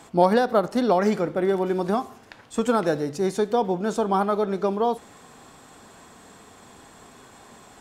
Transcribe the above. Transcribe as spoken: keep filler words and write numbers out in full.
महिला प्रार्थी लड़ाई करेंगे बोली सूचना दी जाए। सहित भुवनेश्वर महानगर निगम